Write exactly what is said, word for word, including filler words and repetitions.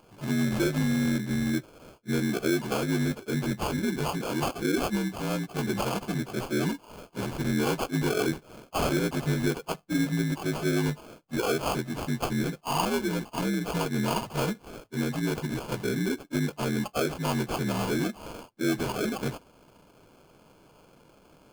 Nun werden Sie Ihren Radio mit M P drei, das ist alles elf momentan Kondensator mit F M, das ist Ihnen jetzt in der sehr detailliert abbildende mit F M, die als zertifiziert, aber wir haben einen kleinen Nachteil, wenn man die natürlich verwendet in einem Aufnahmeszenario, das einfach